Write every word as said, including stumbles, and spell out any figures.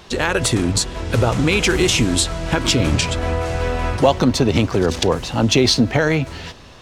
Attitudes about major issues have changed. Welcome to the Hinckley Report. I'm Jason Perry.